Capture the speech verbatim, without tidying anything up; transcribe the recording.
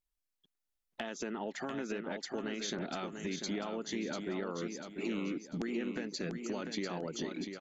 As an alternative explanation of the geology of the Earth, he reinvented flood geology.